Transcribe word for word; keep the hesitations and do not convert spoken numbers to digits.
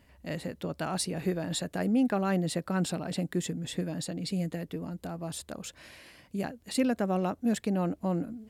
se tuota asia hyvänsä tai minkälainen se kansalaisen kysymys hyvänsä, niin siihen täytyy antaa vastaus. Ja sillä tavalla myöskin on, on